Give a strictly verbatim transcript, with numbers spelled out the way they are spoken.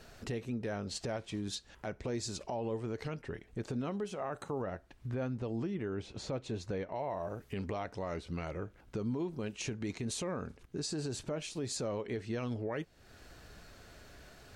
taking down statues at places all over the country. If the numbers are correct, then the leaders, such as they are in Black Lives Matter, the movement should be concerned. This is especially so if young white